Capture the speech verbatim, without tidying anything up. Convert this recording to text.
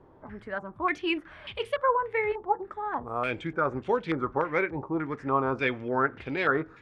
over twenty fourteen's, except for one very important clause. Uh, in twenty fourteen's report, Reddit included what's known as a warrant canary,